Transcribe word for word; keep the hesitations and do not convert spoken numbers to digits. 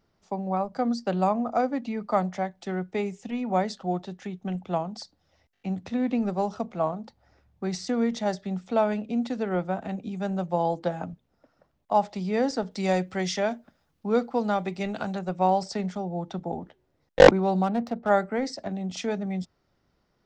welcomes the long overdue contract to repair three wastewater treatment plants, including the Wilge plant, where sewage has been flowing into the river and even the Vaal Dam. After years of D A pressure, work will now begin under the Vaal Central Water Board. We will monitor progress and ensure the municipality